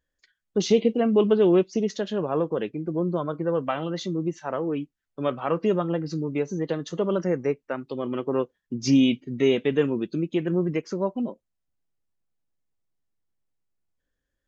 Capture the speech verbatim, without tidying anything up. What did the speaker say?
তো সেই ক্ষেত্রে আমি বলবো যে ওয়েব সিরিজটা আসলে ভালো করে। কিন্তু বন্ধু আমার কিন্তু আবার বাংলাদেশি মুভি ছাড়াও ওই তোমার ভারতীয় বাংলা কিছু মুভি আছে যেটা আমি ছোটবেলা থেকে দেখতাম, তোমার মনে করো জিৎ, দেব, এদের মুভি। তুমি কি এদের মুভি দেখছো কখনো?